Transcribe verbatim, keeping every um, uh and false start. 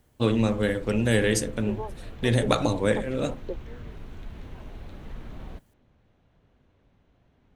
Rồi nhưng mà về vấn đề đấy sẽ cần liên hệ bác bảo vệ nữa.